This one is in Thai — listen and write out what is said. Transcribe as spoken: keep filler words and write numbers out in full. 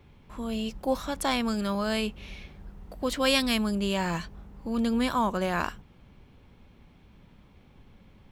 เฮ้ยกูเข้าใจมึงนะเว้ยกูช่วยยังไงมึงดีอ่ะกูนึกไม่ออกเลยอ่ะ